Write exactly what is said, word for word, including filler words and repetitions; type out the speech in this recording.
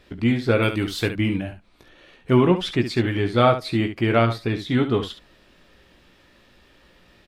Tudi zaradi vsebine. Evropske civilizacije, ki raste iz judovskih